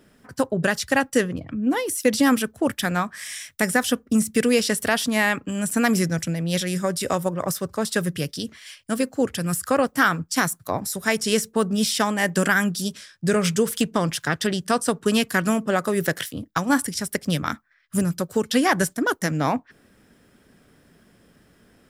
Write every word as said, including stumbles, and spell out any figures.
to ubrać kreatywnie. No i stwierdziłam, że kurczę, no tak zawsze inspiruję się strasznie Stanami Zjednoczonymi, jeżeli chodzi o w ogóle o słodkości, o wypieki. I mówię, kurczę, no skoro tam ciastko, słuchajcie, jest podniesione do rangi drożdżówki pączka, czyli to, co płynie każdemu Polakowi we krwi, a u nas tych ciastek nie ma. Mówię, no to kurczę, jadę z tematem, no.